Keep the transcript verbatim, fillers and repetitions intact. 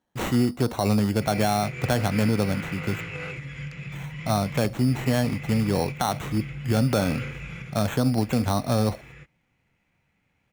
期就讨论了一个大家不太想面对的问题，就是呃，在今天已经有大批原本呃宣布正常呃